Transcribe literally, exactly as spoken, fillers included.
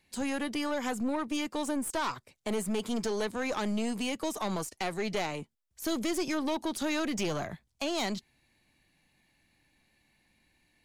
Toyota dealer has more vehicles in stock and is making delivery on new vehicles almost every day. So visit your local Toyota dealer and